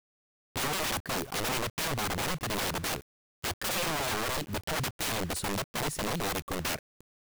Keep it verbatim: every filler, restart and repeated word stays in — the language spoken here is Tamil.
அவர்களுக்கு அதனை வெட்டுவதோடுதான் தெரியாதது. அக்கறையுள்ள ஊரை விட்டுவிட்டு என்று சொல்லி பரிசினை ஏறிக்கொண்டார்.